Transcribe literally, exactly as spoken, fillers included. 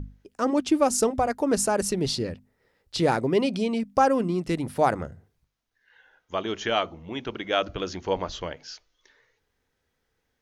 a motivação para começar a se mexer. Thiago Meneghini para o Uninter Informa. Valeu, Thiago. Muito obrigado pelas informações.